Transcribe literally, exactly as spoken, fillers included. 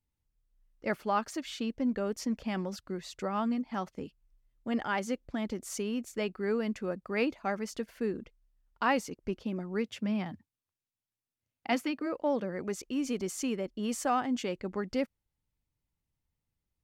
Their flocks of sheep and goats and camels grew strong and healthy. When Isaac planted seeds, they grew into a great harvest of food. Isaac became a rich man. As they grew older, it was easy to see that Esau and Jacob were different.